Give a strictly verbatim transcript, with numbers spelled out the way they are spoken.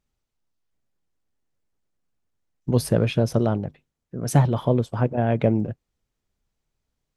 بص يا باشا، صلي على النبي. تبقى سهلة خالص وحاجة جامدة.